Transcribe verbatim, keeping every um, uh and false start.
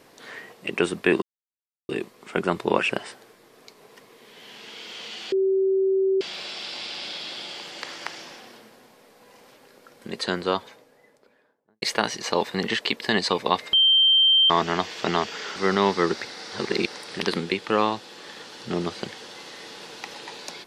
it does a boot loop. For example, watch this. And it turns off. It starts itself and it just keeps turning itself off on and off and on over and over repeatedly. It doesn't beep at all, no nothing.